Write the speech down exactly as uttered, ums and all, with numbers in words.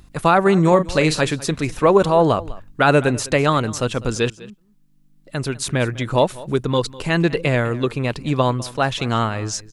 If I were in your place, I should simply throw it all up, rather than stay on in such a position," answered Smerdjakov with the most candid air, looking at Ivan's flashing eyes.